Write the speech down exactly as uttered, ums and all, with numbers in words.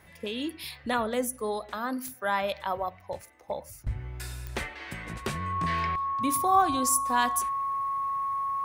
Okay, now let's go and fry our puff puff. Before you start